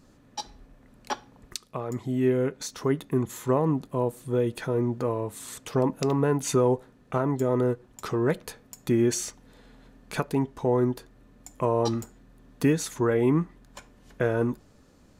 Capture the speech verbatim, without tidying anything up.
I'm here straight in front of a kind of drum element, so I'm gonna correct this cutting point on this frame and